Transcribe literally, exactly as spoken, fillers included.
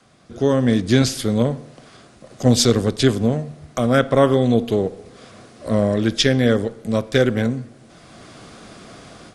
Кое ми единствено консервативно, а най-правилното а, лечение на термин